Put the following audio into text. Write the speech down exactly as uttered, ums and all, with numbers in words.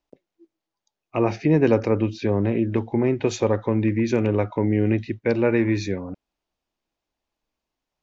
Alla fine della traduzione il documento sarà condiviso nella community per la revisione.